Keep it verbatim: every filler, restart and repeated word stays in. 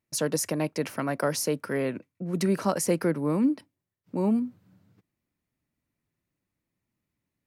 are disconnected from like our sacred, do we call it sacred wound? Womb?